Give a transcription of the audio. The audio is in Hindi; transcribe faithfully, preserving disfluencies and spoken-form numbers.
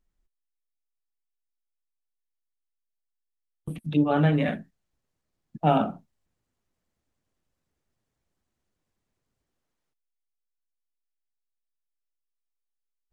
दीवाना ज्ञान। हाँ।